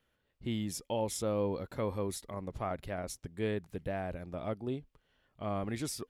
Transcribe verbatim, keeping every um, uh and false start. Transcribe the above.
He's also a co-host on the podcast The Good, The Dad, and The Ugly. Um, and he's just